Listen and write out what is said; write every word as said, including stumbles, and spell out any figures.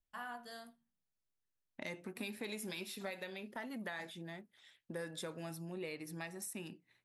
Nada. É, porque infelizmente vai da mentalidade, né, da- de algumas mulheres. Mas assim,